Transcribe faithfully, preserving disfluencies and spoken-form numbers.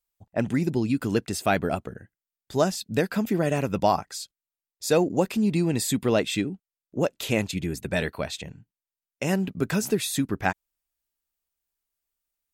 and breathable eucalyptus fiber upper. Plus, they're comfy right out of the box. So what can you do in a super light shoe? What can't you do is the better question. And because they're super packed.